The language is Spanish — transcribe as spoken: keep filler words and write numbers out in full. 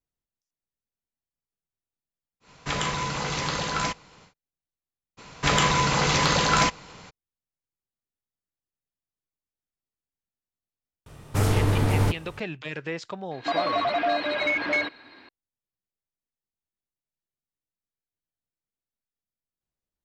En- Entiendo que el verde es como suave, ¿no?